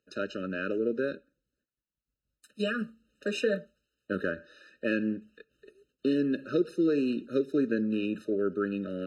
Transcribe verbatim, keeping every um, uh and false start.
touch on that a little bit? Yeah, for sure. Okay. And in hopefully, hopefully the need for bringing on